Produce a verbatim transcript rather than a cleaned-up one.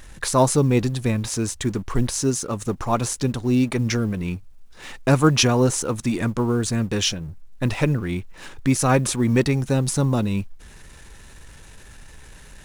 X also made advances to the princes of the Protestant League in Germany, ever jealous of the emperor's ambition, and Henry, besides remitting them some money,